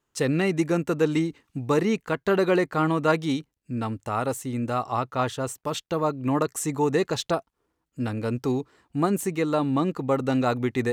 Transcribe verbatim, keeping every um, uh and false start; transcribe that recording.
ಚೆನ್ನೈ ದಿಗಂತದಲ್ಲಿ ಬರೀ ಕಟ್ಟಡಗಳೇ ಕಾಣೋದಾಗಿ ನಮ್ ತಾರಸಿಯಿಂದ ಆಕಾಶ ಸ್ಪಷ್ಟವಾಗ್ ನೋಡಕ್ಸಿಗೋದೇ ಕಷ್ಟ, ನಂಗಂತೂ ಮನ್ಸಿಗೆಲ್ಲ ಮಂಕ್ ಬಡ್ದಂಗಾಗ್ಬಿಟಿದೆ.